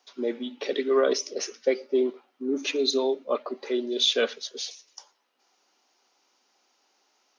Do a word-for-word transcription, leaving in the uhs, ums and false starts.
may be categorized as affecting mucosal or cutaneous surfaces.